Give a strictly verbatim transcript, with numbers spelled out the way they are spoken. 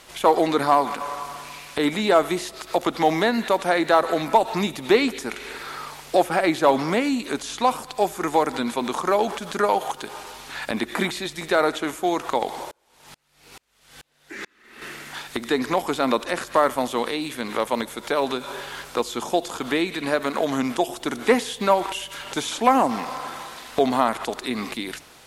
zou onderhouden. Elia wist op het moment dat hij daarom bad niet beter of hij zou mee het slachtoffer worden van de grote droogte en de crisis die daaruit zou voorkomen. Ik denk nog eens aan dat echtpaar van zo even, waarvan ik vertelde dat ze God gebeden hebben om hun dochter desnoods te slaan om haar tot inkeer